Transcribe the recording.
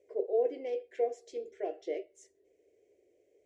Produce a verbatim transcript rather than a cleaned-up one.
coordinate cross-team projects,